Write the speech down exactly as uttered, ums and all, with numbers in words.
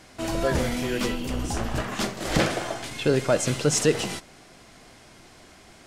It's really quite simplistic.